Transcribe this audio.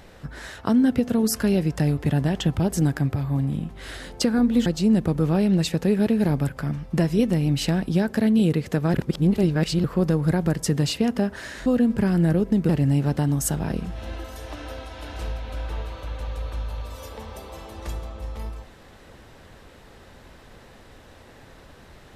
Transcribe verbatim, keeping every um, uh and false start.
Anna Pietrowskaja вітаю перадачы пад знакам пагоні. Цягам бліж гадзіны пабываем на Святой гары Грабарка. Даведаемся, як раней рыхтавалі мінрай Васіль хода ў Грабарцы да свята, говорым пра народны Барынай Ваданосавай.